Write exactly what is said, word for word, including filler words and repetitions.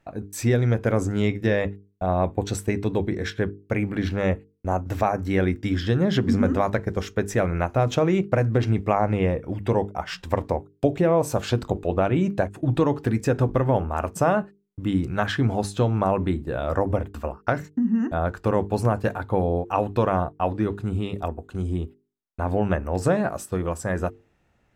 cielime teraz niekde počas tejto doby ešte približne na dva diely týždenne, že by sme mm-hmm. dva takéto špeciálne natáčali. Predbežný plán je útorok a štvrtok. Pokiaľ sa všetko podarí, tak v útorok tridsiateho prvého marca by našim hosťom mal byť Robert Vlách, mm-hmm. ktorého poznáte ako autora audioknihy alebo knihy Na voľné noze a stojí vlastne aj za